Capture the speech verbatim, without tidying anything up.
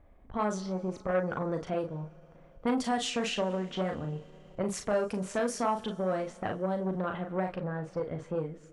posited his burden on the table, then touched her shoulder gently and spoke in so soft a voice that one would not have recognized it as his.